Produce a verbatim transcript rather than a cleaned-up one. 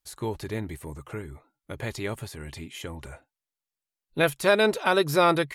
escorted in before the crew, a petty officer at each shoulder. "Lieutenant Alexander